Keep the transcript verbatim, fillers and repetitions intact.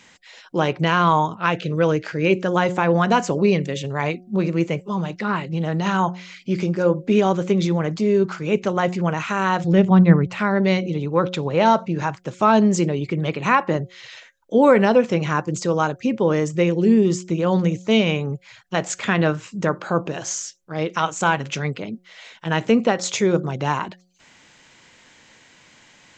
Like now I can really create the life I want. That's what we envision, right? We we think, oh my God, you know, now you can go be all the things you want to do, create the life you want to have, live on your retirement. You know, you worked your way up, you have the funds, you know, you can make it happen. Or another thing happens to a lot of people is they lose the only thing that's kind of their purpose, right? Outside of drinking. And I think that's true of my dad.